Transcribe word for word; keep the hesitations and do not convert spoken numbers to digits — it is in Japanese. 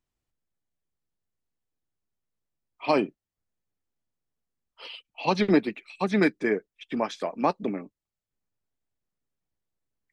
はい。初めてき、初めて聞きました。マッドメン。